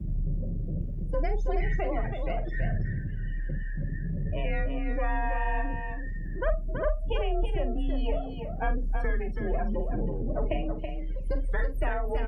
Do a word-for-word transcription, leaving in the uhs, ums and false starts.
So that's like pretty much it. And uh, let's, let's get into the absurdity of this movie, okay? Okay. So first out, we'll